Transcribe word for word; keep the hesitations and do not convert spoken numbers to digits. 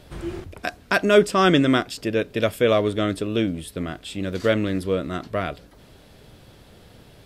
At no time in the match did I, did I feel I was going to lose the match. You know, the Gremlins weren't that bad.